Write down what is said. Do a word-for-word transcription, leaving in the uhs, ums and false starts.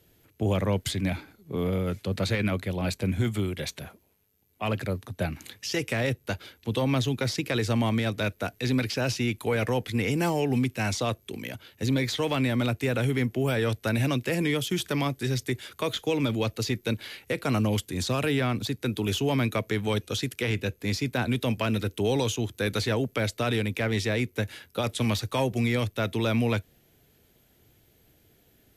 puhua Ropsin ja ö, tota seinäjokilaisten hyvyydestä. Allekirjoitatko tämän? Sekä että, mutta olen mä sun kanssa sikäli samaa mieltä, että esimerkiksi S I K ja Rops, niin ei nämä ollut mitään sattumia. Esimerkiksi Rovaniemellä tiedä hyvin puheenjohtaja, niin hän on tehnyt jo systemaattisesti kaksi-kolme vuotta sitten. Ekana noustiin sarjaan, sitten tuli Suomen Cupin voitto, sitten kehitettiin sitä. Nyt on painotettu olosuhteita, siellä upea stadioni, kävin siellä itse katsomassa. Kaupunginjohtaja tulee mulle